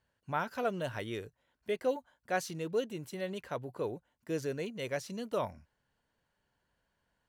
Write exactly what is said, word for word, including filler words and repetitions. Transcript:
मा खालामनो हायो बेखौ गासिनोबो दिन्थिनायनि खाबुखौ गोजोनै नेगासिनो दं।